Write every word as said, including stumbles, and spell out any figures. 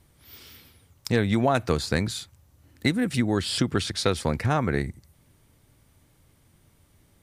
You know, you want those things. Even if you were super successful in comedy,